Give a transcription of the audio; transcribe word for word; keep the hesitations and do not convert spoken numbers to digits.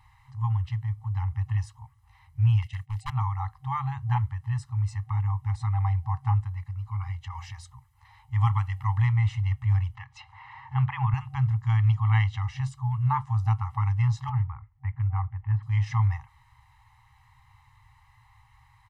Vom începe cu Dan Petrescu. Mie, cel puțin la ora actuală, Dan Petrescu mi se pare o persoană mai importantă decât Nicolae Ceaușescu. E vorba de probleme și de priorități. În primul rând, pentru că Nicolae Ceaușescu n-a fost dat afară din slujbă, pe când Dan Petrescu e șomer.